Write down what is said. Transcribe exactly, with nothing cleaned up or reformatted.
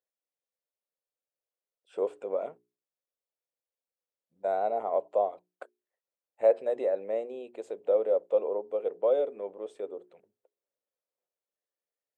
شُفت بقى؟ ده أنا هاقطّعك. هات نادي ألماني كسب دوري أبطال أوروبا غير بايرن وبروسيا دورتموند.